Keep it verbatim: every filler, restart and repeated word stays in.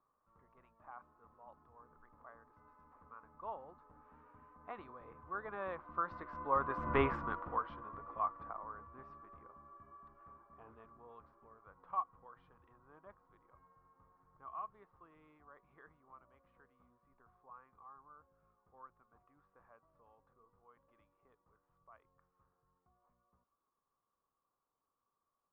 after getting past the vault door that required a specific amount of gold. Anyway, we're going to first explore this basement portion of the clock tower in this video. And then we'll explore the top portion in the next video. Now obviously, right here you want to make sure to use either flying armor or the Medusa head soul to avoid getting hit with spikes.